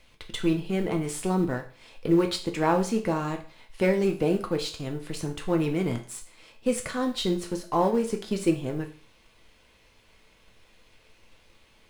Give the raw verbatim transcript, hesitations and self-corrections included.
between him and his slumber, in which the drowsy god fairly vanquished him for some twenty minutes, his conscience was always accusing him of